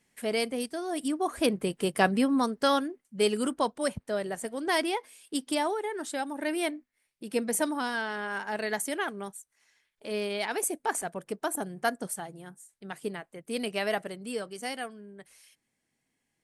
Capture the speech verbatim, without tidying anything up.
diferentes y todo, y hubo gente que cambió un montón del grupo opuesto en la secundaria y que ahora nos llevamos re bien y que empezamos a, a relacionarnos. Eh, a veces pasa, porque pasan tantos años, imagínate, tiene que haber aprendido, quizá era un